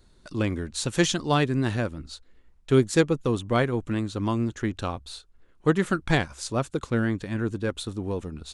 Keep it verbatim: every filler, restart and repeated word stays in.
lingered sufficient light in the heavens to exhibit those bright openings among the treetops, where different paths left the clearing to enter the depths of the wilderness.